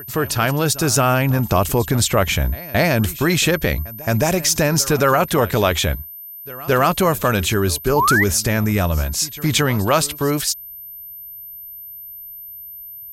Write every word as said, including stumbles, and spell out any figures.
for timeless design and thoughtful construction, and free shipping, and that extends to their outdoor collection. Their outdoor furniture is built to withstand the elements, featuring rust-proof